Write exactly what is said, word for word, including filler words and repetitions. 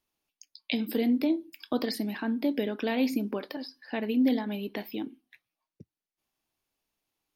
Enfrente, otra semejante pero clara y sin puertas: Jardín de la Meditación.